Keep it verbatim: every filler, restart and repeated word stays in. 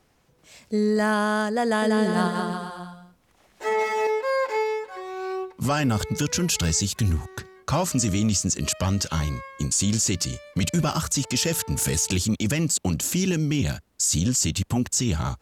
La la la la la. Weihnachten wird schon stressig genug. Kaufen Sie wenigstens entspannt ein in Seal City. Mit über achtzig Geschäften, festlichen Events und vielem mehr. seal city punkt c h